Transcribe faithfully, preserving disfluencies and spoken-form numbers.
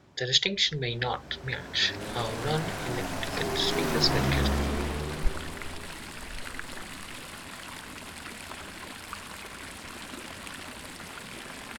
The distinction may not match how non-electrical speakers will get.